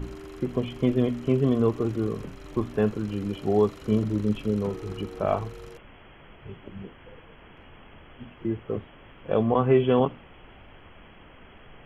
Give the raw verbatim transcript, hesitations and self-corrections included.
fica uns quinze, quinze minutos do, do centro de Lisboa, quinze, vinte minutos de carro. Isso é uma região